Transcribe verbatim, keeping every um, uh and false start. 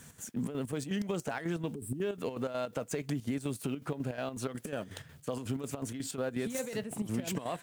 falls irgendwas Tragisches noch passiert oder tatsächlich Jesus zurückkommt her und sagt, ja. zwanzig fünfundzwanzig ist soweit, jetzt wischen wir auf,